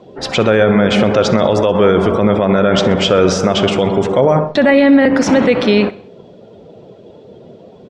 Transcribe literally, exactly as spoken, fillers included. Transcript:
Sprzedajemy świąteczne ozdoby wykonywane ręcznie przez naszych członków koła. Sprzedajemy kosmetyki.